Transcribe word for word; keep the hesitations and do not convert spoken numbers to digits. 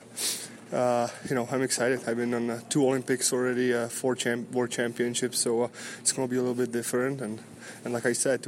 Uh, you know, I'm excited. I've been on uh, two Olympics already, uh, four champ- world championships, so uh, it's going to be a little bit different. And, and like I said,